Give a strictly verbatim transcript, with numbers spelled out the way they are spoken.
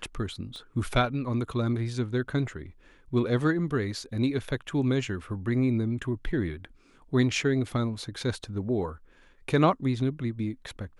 persons who fatten on the calamities of their country will ever embrace any effectual measure for bringing them to a period or ensuring final success to the war cannot reasonably be expected.